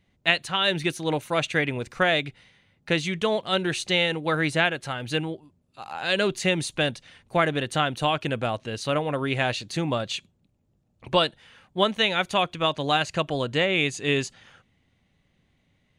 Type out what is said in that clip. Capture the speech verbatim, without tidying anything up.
at times gets a little frustrating with Craig because you don't understand where he's at at times. And I know Tim spent quite a bit of time talking about this, so I don't want to rehash it too much. But one thing I've talked about the last couple of days is